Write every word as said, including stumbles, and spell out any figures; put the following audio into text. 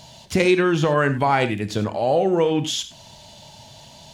Spectators are invited. It's an all roads